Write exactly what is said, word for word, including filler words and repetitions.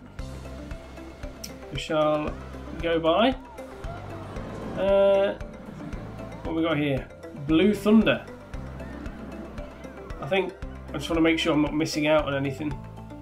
We shall go by. Uh, what have we got here? Blue Thunder. I think I just want to make sure I'm not missing out on anything.